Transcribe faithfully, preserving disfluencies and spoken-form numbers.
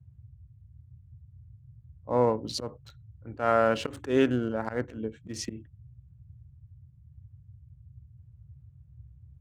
آه بالضبط. أنت شُفت إيه الحاجات اللي في دي سي؟